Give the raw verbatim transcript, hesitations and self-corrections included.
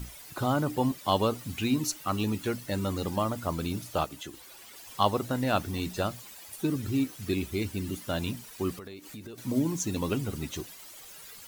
ഖാനൊപ്പം അവർ dreams unlimited എന്ന നിർമ്മാണ കമ്പനിയും സ്ഥാപിച്ചു. അവർ തന്നെ അഭിനയിച്ച ഫിർ ഭി ദിൽ ഹേ ഹിന്ദുസ്ഥാനി ഉൾപ്പെടെ ഇത് മൂന്ന് സിനിമകൾ നിർമ്മിച്ചു.